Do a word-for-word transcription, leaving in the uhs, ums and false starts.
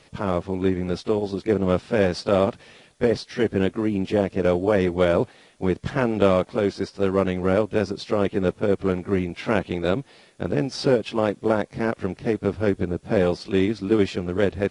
Powerful leaving the stalls has given him a fair start. Best Trip in a green jacket away well, with Pandar closest to the running rail, Desert Strike in the purple and green tracking them, and then Searchlight Black Cap from Cape of Hope in the pale sleeves, Lewisham the red head